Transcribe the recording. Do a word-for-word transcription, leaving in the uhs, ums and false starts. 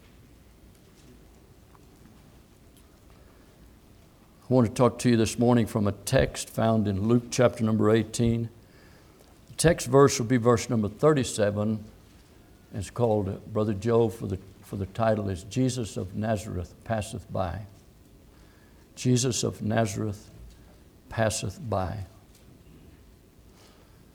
I want to talk to you this morning from a text found in Luke chapter number eighteen. The text verse will be verse number thirty-seven. It's called, Brother Joe, for the, for the title is Jesus of Nazareth Passeth By. Jesus of Nazareth Passeth By.